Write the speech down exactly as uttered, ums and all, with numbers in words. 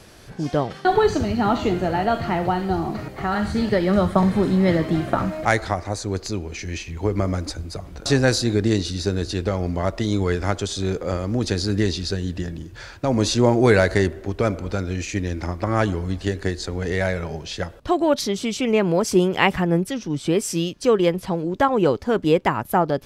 互动。那为什么你想要选择来到台湾呢？台湾是一个拥有丰富音乐的地方。I C A 它是会自我学习，会慢慢成长的。现在是一个练习生的阶段，我们把它定义为它就是呃，目前是练习生 一点零。那我们希望未来可以不断不断的去训练它，当它有一天可以成为 A I 的偶像。透过持续训练模型 ，I C A 能自主学习，就连从无到有特别打造的